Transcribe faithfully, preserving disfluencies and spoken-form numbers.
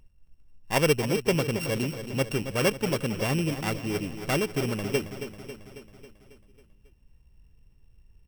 அவரது மூத்த மகன் சலீம் மற்றும் வளர்ப்பு மகன் தானியல் ஆகியோரின் பல திருமணங்கள்